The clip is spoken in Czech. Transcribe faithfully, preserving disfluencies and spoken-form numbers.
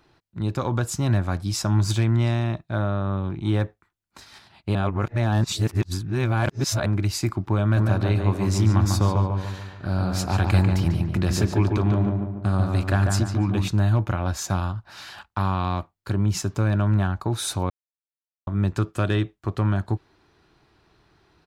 Mně to obecně nevadí, samozřejmě uh, je když si kupujeme tady hovězí maso uh, z Argentiny, kde se kvůli tomu uh, vykácí půl deštného pralesa a krmí se to jenom nějakou soj. My to tady potom jako